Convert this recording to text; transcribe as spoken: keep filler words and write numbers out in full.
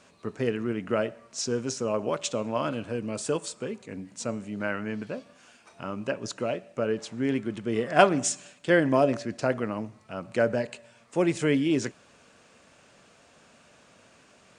prepared a really great service that I watched online and heard myself speak, and some of you may remember that. Um, that was great, but it's really good to be here. Our links, Kerry and my links with Tuggeranong um, go back forty-three years.